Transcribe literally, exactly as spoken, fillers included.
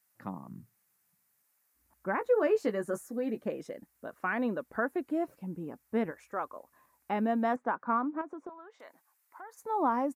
com. Graduation is a sweet occasion, but finding the perfect gift can be a bitter struggle. M M S dot com has a solution. Personalized